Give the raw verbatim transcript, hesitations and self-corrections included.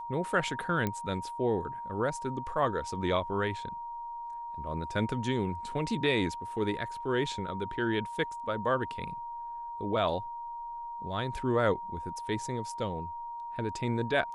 No fresh occurrence thenceforward arrested the progress of the operation, and on the tenth of June, twenty days before the expiration of the period fixed by Barbicane, the well, lined throughout with its facing of stone, had attained the depth